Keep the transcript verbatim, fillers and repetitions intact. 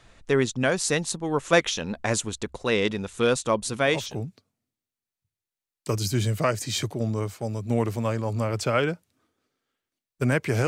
There is no sensible reflection as was declared in the first observation. Afkomt. Dat is dus in vijftien seconden van het noorden van Nederland naar het zuiden. Dan heb je heel